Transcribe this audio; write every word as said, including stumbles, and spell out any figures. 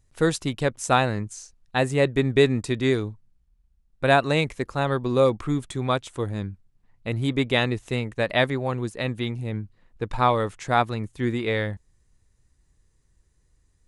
First he kept silence, as he had been bidden to do. But at length the clamour below proved too much for him, and he began to think that everyone was envying him the power of travelling through the air.